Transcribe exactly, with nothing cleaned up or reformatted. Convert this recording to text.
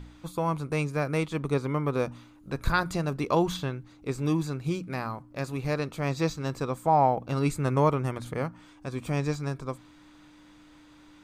storms and things of that nature, because remember the the content of the ocean is losing heat now as we head and transition into the fall, at least in the northern hemisphere, as we transition into the